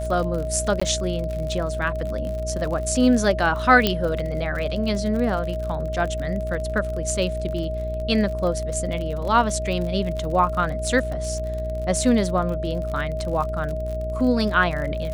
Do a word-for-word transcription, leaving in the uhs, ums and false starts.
flow moves sluggishly and congeals rapidly, so that what seems like a hardihood in the narrating is in reality calm judgment, for it's perfectly safe to be in the close vicinity of a lava stream and even to walk on its surface, as soon as one would be inclined to walk on cooling iron in